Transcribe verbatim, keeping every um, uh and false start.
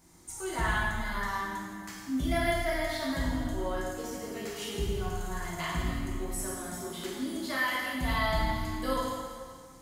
ko lang na hindi naman pala siya malungkot kasi diba usually yung mga dami nag-post sa mga social media, ganyan. Though,